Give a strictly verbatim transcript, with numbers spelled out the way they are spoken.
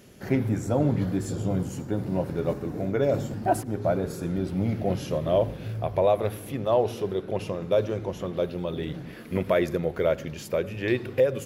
revisão de decisões do Supremo Tribunal Federal pelo Congresso, essa me parece ser mesmo inconstitucional. A palavra final sobre a constitucionalidade ou a inconstitucionalidade de uma lei num país democrático de Estado de Direito é do